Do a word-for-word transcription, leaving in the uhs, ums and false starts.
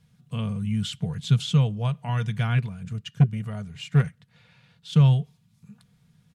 uh, youth sports? If so, what are the guidelines, which could be rather strict? So